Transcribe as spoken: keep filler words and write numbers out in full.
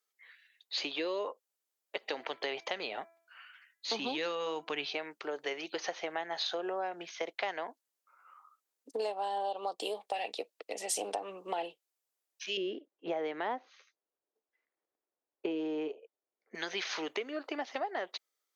si yo, este es un punto de vista mío, si uh-huh. yo, por ejemplo, dedico esa semana solo a mis cercanos, le va a dar motivos para que se sientan mal. Sí, y además, eh, no disfruté mi última semana.